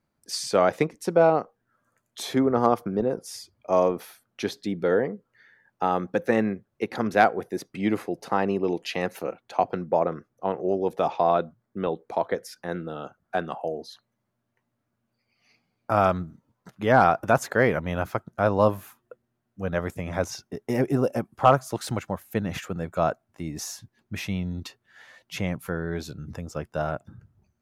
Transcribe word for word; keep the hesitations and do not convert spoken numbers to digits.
So I think it's about two and a half minutes of just deburring. Um, but then it comes out with this beautiful tiny little chamfer top and bottom on all of the hard milled pockets and the and the holes. Um, yeah, that's great. I mean, I fuck, I love when everything has it, it, it, products look so much more finished when they've got these machined chamfers and things like that.